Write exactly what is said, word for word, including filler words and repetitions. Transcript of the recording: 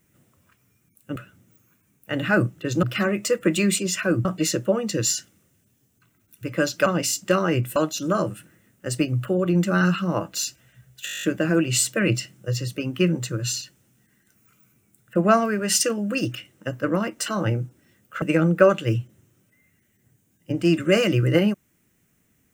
And hope does not, character produces hope, not disappoint us. Because Christ died, God's love has been poured into our hearts through the Holy Spirit that has been given to us. For while we were still weak, at the right time, the ungodly, indeed rarely with anyone,